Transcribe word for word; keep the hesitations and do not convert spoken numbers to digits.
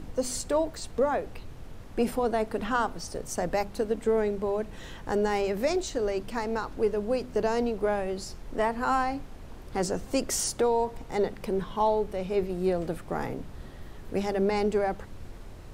The stalks broke before they could harvest it. So back to the drawing board, and they eventually came up with a wheat that only grows that high, has a thick stalk, and it can hold the heavy yield of grain. We had a man do our